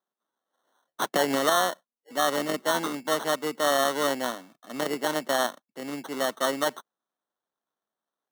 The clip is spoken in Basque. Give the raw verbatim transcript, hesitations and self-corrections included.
Akainala, garenetan inposatuta dagoena, Amerikan eta penintsulako hainbat